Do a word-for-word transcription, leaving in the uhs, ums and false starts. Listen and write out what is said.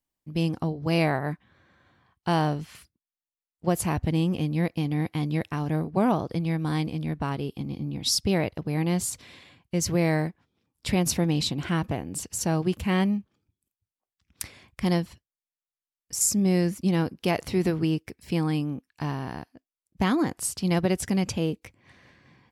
being aware of what's happening in your inner and your outer world, in your mind, in your body, and in your spirit. Awareness is where transformation happens. So we can kind of smooth, you know, get through the week feeling uh, balanced, you know, but it's going to take